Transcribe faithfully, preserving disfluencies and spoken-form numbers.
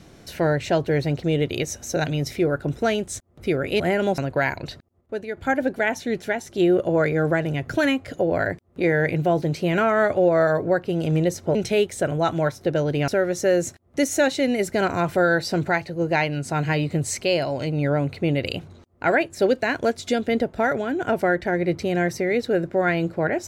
for shelters and communities, so that means fewer complaints, fewer animals on the ground. Whether you're part of a grassroots rescue, or you're running a clinic, or you're involved in T N R, or working in municipal intakes and a lot more stability on services, this session is going to offer some practical guidance on how you can scale in your own community. All right, so with that, let's jump into part one of our Targeted T N R series with Brian Cordes.